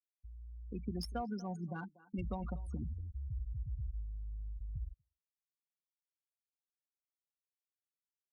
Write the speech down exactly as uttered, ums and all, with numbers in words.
et que le sort de Zanzibar n'est pas encore scellé.